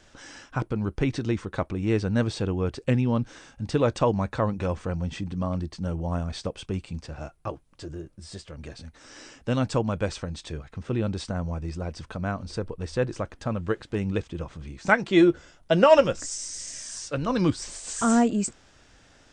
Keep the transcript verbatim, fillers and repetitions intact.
Happened repeatedly for a couple of years. I never said a word to anyone until I told my current girlfriend when she demanded to know why I stopped speaking to her. Oh, to the sister, I'm guessing. Then I told my best friends too. I can fully understand why these lads have come out and said what they said. It's like a ton of bricks being lifted off of you. Thank you, Anonymous. Anonymous. I used...